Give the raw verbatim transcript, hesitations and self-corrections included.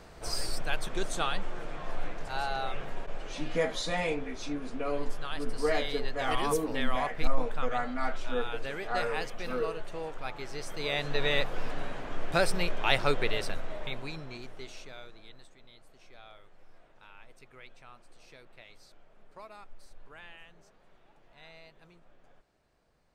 That's a good sign. Um, she kept saying that she was no it's nice regret to see that there, is, there are people home, coming. But I'm not sure uh, there, there has been true. a lot of talk. Like, is this the end of it? Personally, I hope it isn't. I mean, we need this show. The industry needs the show. Uh, it's a great chance to showcase products, brands, and I mean,